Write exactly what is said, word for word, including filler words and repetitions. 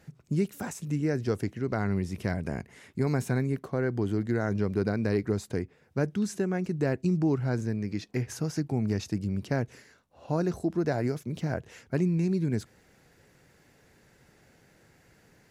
یک فصل دیگه از جافکری رو برنامه‌ریزی کردن یا مثلا یک کار بزرگی رو انجام دادن در یک راستایی و دوست من که در این بره از زندگیش احساس گمگشتگی میکرد حال خوب رو دریافت میکرد ولی نمیدونست